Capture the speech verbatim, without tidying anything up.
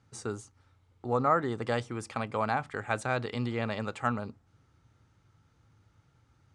This is Lunardi, the guy he was kind of going after, has had Indiana in the tournament